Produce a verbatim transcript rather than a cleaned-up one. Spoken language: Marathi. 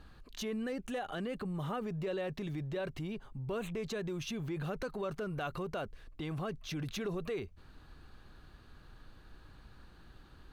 चेन्नईतल्या अनेक महाविद्यालयातील विद्यार्थी बस डेच्या दिवशी विघातक वर्तन दाखवतात तेव्हा चिडचिड होते.